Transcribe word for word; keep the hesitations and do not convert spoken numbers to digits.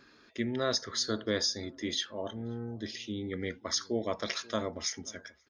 Гимназ төгсөөд байсан хэдий ч орон дэлхийн юмыг бас хүү гадарлахтайгаа болсон цаг.